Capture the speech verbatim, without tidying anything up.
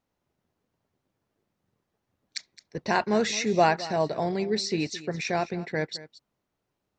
The topmost shoebox held only receipts from shopping trips.